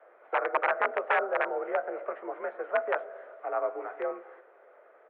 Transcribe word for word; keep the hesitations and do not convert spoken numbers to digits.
La recuperación total de la movilidad en los próximos meses, gracias a la vacunación